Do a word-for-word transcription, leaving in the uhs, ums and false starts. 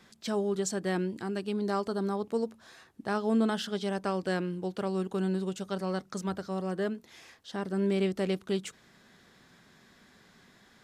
чабуул жасады. Анда кеминде алты адам набыт болуп, дагы ондон ашыгы жарат алды. Бул тууралуу өлкөнүн өзгөчө кырдаалдар кызматы кабарлады. Шаардын мэри Виталий Кличук